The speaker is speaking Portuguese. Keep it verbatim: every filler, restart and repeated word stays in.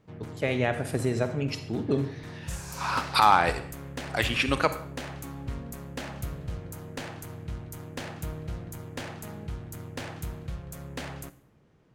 Que a I A vai fazer exatamente tudo? Ah, a gente nunca...